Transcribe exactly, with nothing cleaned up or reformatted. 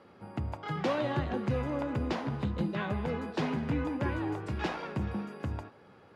Boy, I adore you, and I will treat you right.